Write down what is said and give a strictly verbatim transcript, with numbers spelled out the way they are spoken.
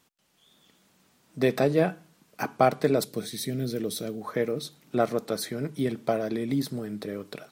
Detalla aparte las posiciones de los agujeros, la rotación y el paralelismo, entre otras.